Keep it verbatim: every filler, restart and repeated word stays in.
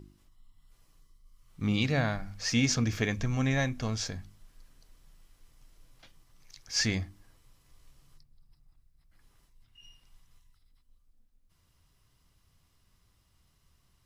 Mira, sí, son diferentes monedas entonces. Sí.